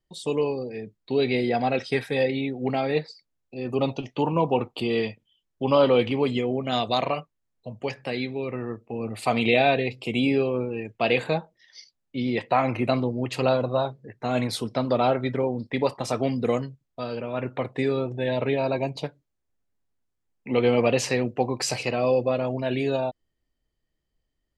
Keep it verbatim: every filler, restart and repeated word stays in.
Solo eh, tuve que llamar al jefe ahí una vez eh, durante el turno porque uno de los equipos llevó una barra compuesta ahí por, por familiares, queridos, eh, pareja, y estaban gritando mucho, la verdad, estaban insultando al árbitro, un tipo hasta sacó un dron para grabar el partido desde arriba de la cancha, lo que me parece un poco exagerado para una liga.